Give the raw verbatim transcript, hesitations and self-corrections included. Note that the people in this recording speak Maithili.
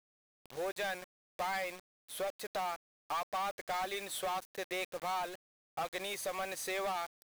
भोजन, पानी, स्वच्छता, आपातकालीन स्वास्थ्य देखभाल, अग्निशमन सेवा,